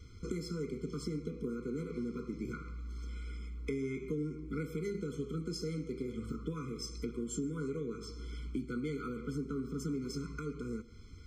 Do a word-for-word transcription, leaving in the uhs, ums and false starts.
riesgo de que este paciente pueda tener una hepatitis A. Eh, con referente a su otro antecedente, que es los tatuajes, el consumo de drogas y también haber presentado unas transaminasas altas de